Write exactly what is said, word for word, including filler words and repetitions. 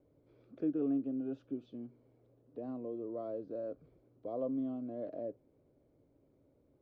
Click the link in the description. Download the Rise app. Follow me on there at